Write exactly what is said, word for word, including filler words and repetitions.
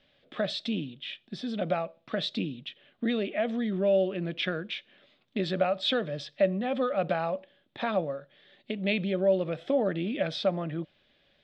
prestige. This isn't about prestige. Really, every role in the church is about service and never about power. It may be a role of authority as someone who